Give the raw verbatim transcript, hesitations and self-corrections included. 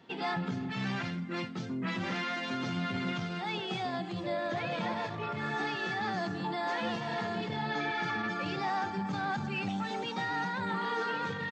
هيا بنا هيا بنا هيا بنا هيا بنا إلى ضفاف حلمنا